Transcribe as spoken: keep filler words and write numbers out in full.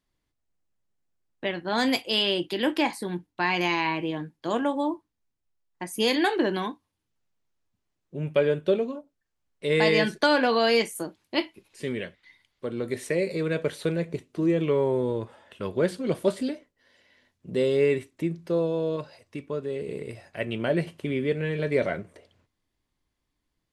Perdón, eh, ¿qué es lo que hace un paraontólogo? ¿Así es el nombre o no? Un paleontólogo es, Paleontólogo, eso. sí, mira, por lo que sé, es una persona que estudia los, los huesos, los fósiles de distintos tipos de animales que vivieron en la Tierra antes.